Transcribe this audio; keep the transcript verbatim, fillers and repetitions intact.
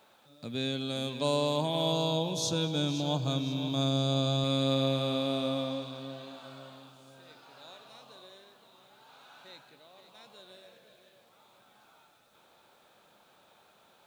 بالقاسم محمد